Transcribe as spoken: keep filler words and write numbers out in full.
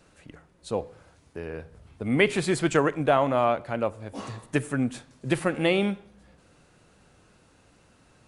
here. So the, the matrices which are written down are kind of have different, different name.